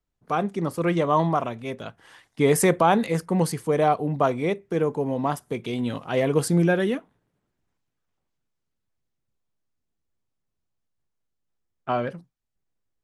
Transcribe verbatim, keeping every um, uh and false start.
pan que nosotros llamamos marraqueta, que ese pan es como si fuera un baguette, pero como más pequeño. ¿Hay algo similar allá? A ver.